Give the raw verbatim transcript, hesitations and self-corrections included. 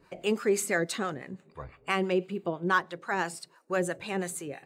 increased serotonin right. and made people not depressed was a panacea.